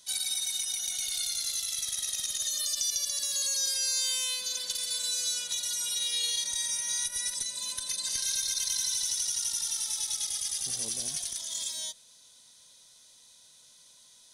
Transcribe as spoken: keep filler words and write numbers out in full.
Hold on.